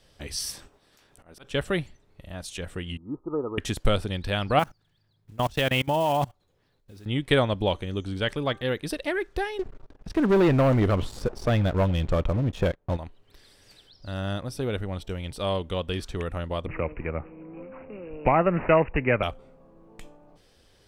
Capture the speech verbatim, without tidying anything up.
Nice. Is that Jeffrey? Yeah, it's Jeffrey. You used to be the richest person in town, bruh. Not anymore. There's a new kid on the block, and he looks exactly like Eric. Is it Eric Dane? It's going to really annoy me if I'm saying that wrong the entire time. Let me check. Hold on. Uh, let's see what everyone's doing. In oh, God, these two are at home by themselves together. By themselves together.